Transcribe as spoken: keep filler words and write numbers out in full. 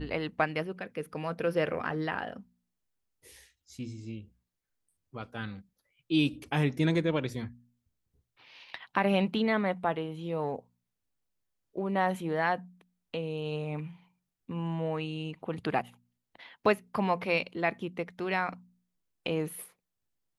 el Pan de Azúcar, que es como otro cerro al lado. Sí, sí, sí. Bacano. ¿Y Argentina qué te pareció? Argentina me pareció una ciudad eh, muy cultural. Pues como que la arquitectura es